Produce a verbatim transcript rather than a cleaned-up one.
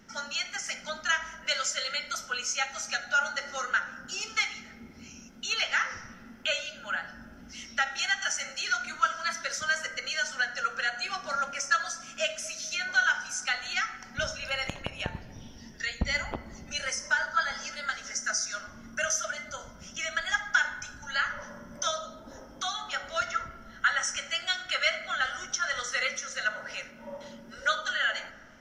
Respondientes en contra de los elementos policíacos que actuaron de forma indebida, ilegal e inmoral. También ha trascendido que hubo algunas personas detenidas durante el operativo, por lo que estamos exigiendo a la Fiscalía los libere de inmediato. Reitero mi respaldo a la libre manifestación, pero sobre todo, y de manera particular, todo, todo mi apoyo a las que tengan que ver con la lucha de los derechos de la mujer. No toleraremos